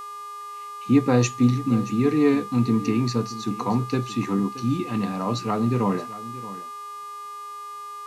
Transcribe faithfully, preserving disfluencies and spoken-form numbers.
Hierbei spielten Empirie und im Gegensatz zu Comte Psychologie eine herausragende Rolle.